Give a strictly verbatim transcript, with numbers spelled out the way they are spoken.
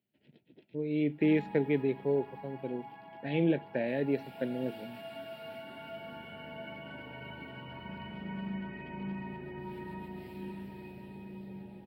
कोई तेज करके देखो, खत्म करो। टाइम लगता है यार ये सब करने में तो।